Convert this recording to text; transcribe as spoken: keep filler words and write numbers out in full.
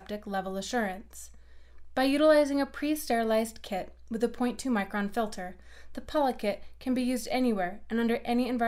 aseptic level assurance. By utilizing a pre-sterilized kit with a zero point two micron filter, the PolyKit can be used anywhere and under any environment